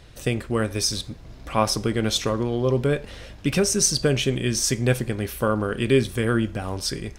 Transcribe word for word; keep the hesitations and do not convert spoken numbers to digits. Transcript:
think where this is possibly going to struggle a little bit. Because this suspension is significantly firmer, it is very bouncy.